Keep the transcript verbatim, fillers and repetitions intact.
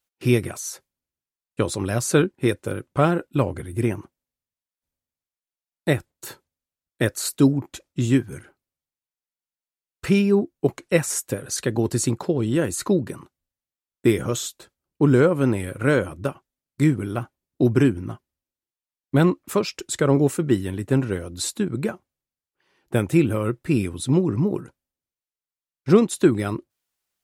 Hegas. Jag som läser heter Per Lagergren. ett. Ett stort djur. Peo och Ester ska gå till sin koja i skogen. Det är höst och löven är röda, gula och bruna. Men först ska de gå förbi en liten röd stuga. Den tillhör Peos mormor. Runt stugan